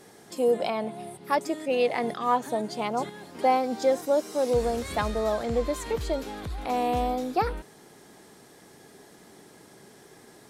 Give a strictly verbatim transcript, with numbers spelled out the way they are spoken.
YouTube and how to create an awesome channel, then just look for the links down below in the description. And yeah.